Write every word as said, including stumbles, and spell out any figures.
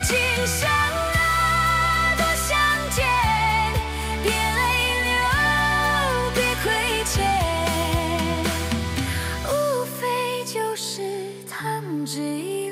今生啊，多相见，别泪流，别亏欠，无非就是弹指一